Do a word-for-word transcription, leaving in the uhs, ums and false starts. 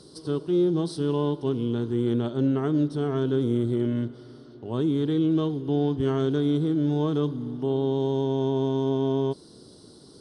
استقيم صراط الذين أنعمت عليهم غير المغضوب عليهم ولا الضالين.